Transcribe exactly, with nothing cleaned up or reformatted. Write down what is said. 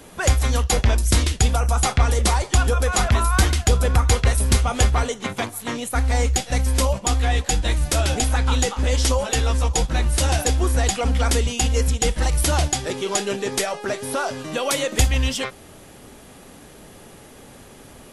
Petit yon tout même si rival passe à parler bail, yo peut pas tester, yo peut pas contester, pas même parler defects, ni ça qu'a écrit texto, manque écrit texte, ni ça qui les pécho, les love sont complexes. C'est pour ça que l'homme clavé il décide flex, et qui rend des perplexes. Yo voyez bibi ni je